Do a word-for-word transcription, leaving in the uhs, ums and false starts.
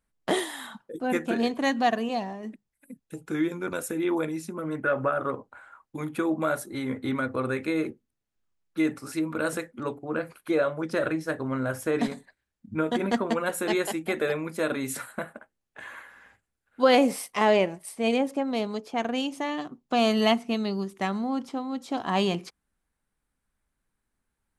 Es que Porque te- mientras barría. estoy viendo una serie buenísima mientras barro un show más y, y me acordé que, que tú siempre haces locuras que dan mucha risa como en la serie. No tienes como una serie así que te dé mucha risa. Pues, a ver, series que me den mucha risa, pues las que me gustan mucho, mucho. Ay, el